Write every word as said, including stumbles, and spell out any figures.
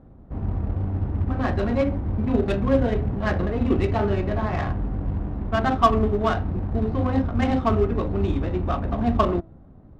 มันอาจจะไม่ได้อยู่กันด้วยเลยมันอาจจะไม่ได้อยู่ด้วยกันเลยก็ได้อ่ะแล้วถ้าเขารู้อ่ะกูสู้ไม่ไม่ให้เขารู้ดีกว่ากูหนีไปดีกว่าไม่ต้องให้เขารู้